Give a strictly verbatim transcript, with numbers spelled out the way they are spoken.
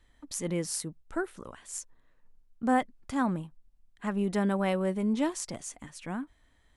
perhaps it is superfluous. But tell me, have you done away with injustice, Estra?